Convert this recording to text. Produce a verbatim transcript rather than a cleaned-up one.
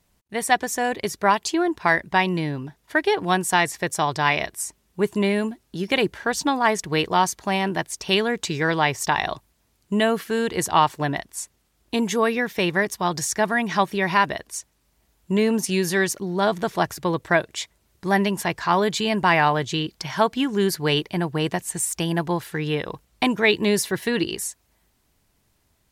This episode is brought to you in part by Noom. Forget one-size-fits-all diets. With Noom, you get a personalized weight loss plan that's tailored to your lifestyle. No food is off-limits. Enjoy your favorites while discovering healthier habits. Noom's users love the flexible approach, blending psychology and biology to help you lose weight in a way that's sustainable for you. And great news for foodies.